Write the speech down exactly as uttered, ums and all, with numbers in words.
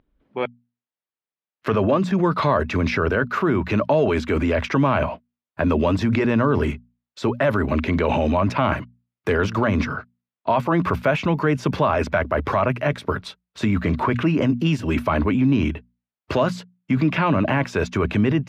But for the ones who work hard to ensure their crew can always go the extra mile, and the ones who get in early so everyone can go home on time, there's Grainger, offering professional-grade supplies backed by product experts so you can quickly and easily find what you need. Plus, you can count on access to a committed